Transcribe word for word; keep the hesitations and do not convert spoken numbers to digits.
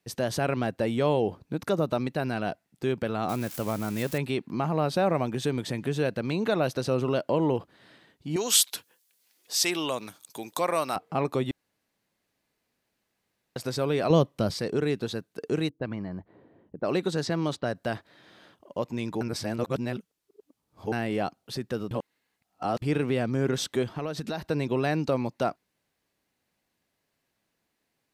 sitä särmää, että jou, nyt katsotaan mitä näillä tyypeillä on annettavana, niin jotenkin mä haluan seuraavan kysymyksen kysyä, että minkälaista se on sulle ollut just silloin, kun korona alkoi, se oli aloittaa se yritys, että yrittäminen, että oliko se semmoista, että oot niinku sen näin ja sitten tuot hirviä myrsky, haluaisit lähteä niinku lentoon, mutta